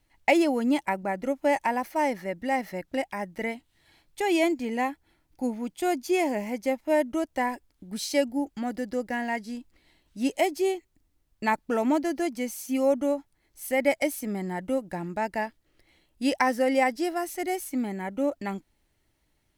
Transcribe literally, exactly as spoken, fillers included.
eye wònye agbadroƒe alafa eve blaeve kple adre. Tso ye ŋɖi la, ku ʋu tso dziehe ɣedzeƒe ɖo ta Gushegu mɔdodo gã la dzi. Yi edzi nàkplɔ mɔdodo dzesiwo ɖo se ɖe esime nàɖo Gambaga. Yi azɔlia dzi va se ɖe esime nàɖo